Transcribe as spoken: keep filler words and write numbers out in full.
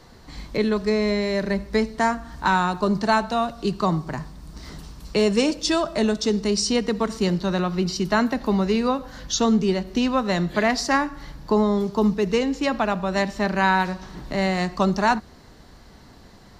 en lo que respecta a contratos y compras. Eh, de hecho, el ochenta y siete por ciento de los visitantes, como digo, son directivos de empresas con competencia para poder cerrar eh, contratos.